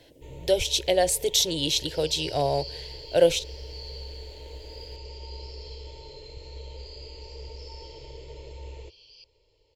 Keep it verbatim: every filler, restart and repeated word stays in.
dość elastyczni, jeśli chodzi o rośliny.